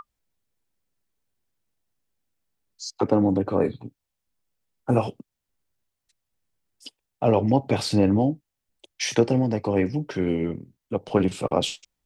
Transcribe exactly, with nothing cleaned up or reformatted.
Je suis totalement d'accord avec vous. Alors, alors moi, personnellement, je suis totalement d'accord avec vous que la prolifération